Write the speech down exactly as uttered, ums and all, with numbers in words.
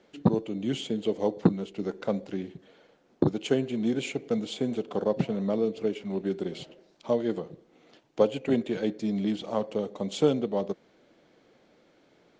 brought a new sense of hopefulness to the country with a change in leadership and the sense that corruption and maladministration will be addressed. However, Budget twenty eighteen leaves out a concern about the